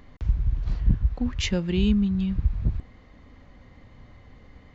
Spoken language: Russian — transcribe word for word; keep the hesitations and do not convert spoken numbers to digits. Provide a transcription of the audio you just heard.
куча времени